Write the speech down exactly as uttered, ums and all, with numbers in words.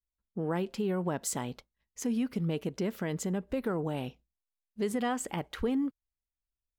right to your website so you can make a difference in a bigger way. Visit us at twin